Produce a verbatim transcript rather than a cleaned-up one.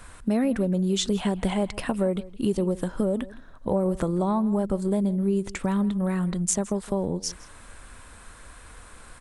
Married women usually had the head covered either with a hood or with a long web of linen wreathed round and round in several folds.